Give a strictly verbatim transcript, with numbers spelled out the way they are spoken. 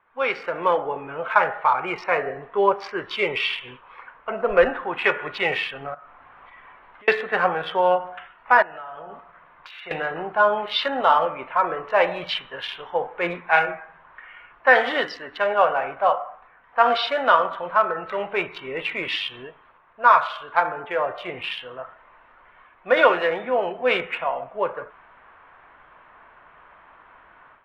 为什么我们和法利赛人多次进食，而你的门徒却不进食呢？耶稣对他们说，伴郎岂能当新郎与他们在一起的时候悲哀？但日子将要来到，当新郎从他们中被劫去时，那时他们就要进食了。没有人用未漂过的